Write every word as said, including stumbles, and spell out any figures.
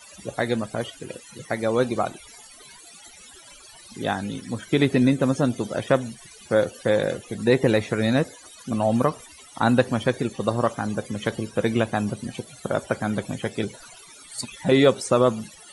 دي حاجة ما فيهاش كلام، دي حاجة واجب عليك. يعني مشكلة ان انت مثلا تبقى شاب في, في, في بداية العشرينات من عمرك، عندك مشاكل في ظهرك، عندك مشاكل في رجلك، عندك مشاكل في رقبتك، عندك مشاكل صحية بسبب